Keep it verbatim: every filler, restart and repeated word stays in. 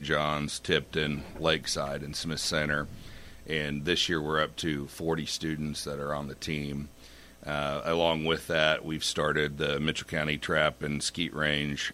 John's, Tipton, Lakeside, and Smith Center. And this year we're up to forty students that are on the team. Uh, along with that, we've started the Mitchell County Trap and Skeet Range